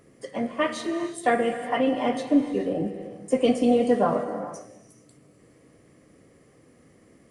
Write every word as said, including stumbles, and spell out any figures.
and HatchNet started cutting-edge computing to continue development.